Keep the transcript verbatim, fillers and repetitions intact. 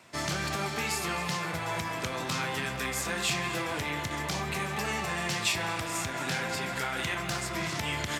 Хто пісню долає тисячі доріг, поки плине час, земля тікає в нас під ніг.